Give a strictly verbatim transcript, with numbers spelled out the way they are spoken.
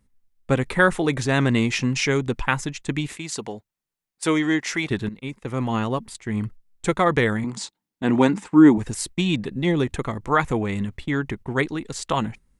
but a careful examination showed the passage to be feasible, so we retreated an eighth of a mile upstream, took our bearings, and went through with a speed that nearly took our breath away and appeared to greatly astonish